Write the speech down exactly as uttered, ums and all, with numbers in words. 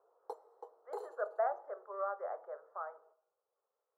This is the best tempura that I can find.